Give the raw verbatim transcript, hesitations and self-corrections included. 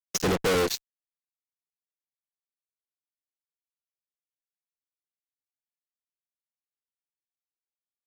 europeos